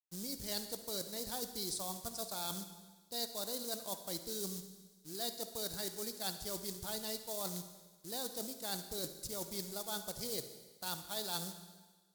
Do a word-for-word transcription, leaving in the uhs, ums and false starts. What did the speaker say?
มีแผนจะเปิดในท้ายปีสองพันยี่สิบสามแต่ก็ได้เลื่อนออกไปตื่มและจะเปิดให้บริการเที่ยวบินภายในก่อนแล้วจะมีการเปิดเที่ยวบินระหว่างประเทศตามภายหลัง